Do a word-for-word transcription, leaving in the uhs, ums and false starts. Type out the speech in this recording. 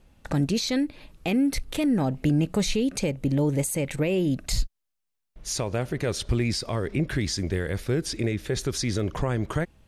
condition and cannot be negotiated below the set rate. South Africa's police are increasing their efforts in a festive season crime crack